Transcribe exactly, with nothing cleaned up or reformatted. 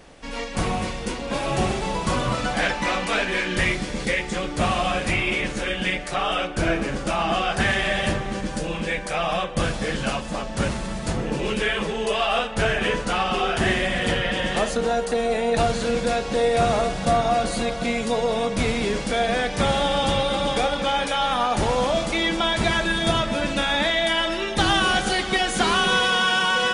कमर लिखे जो तारीख लिखा करता है, उनका बदला फकत खून हुआ करता है। हसरते हजरते अब्बास की होगी पैकार, करबला होगी मगर अब नए